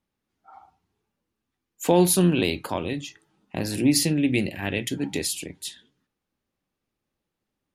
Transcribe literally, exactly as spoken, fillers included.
Folsom Lake College has recently been added to the district.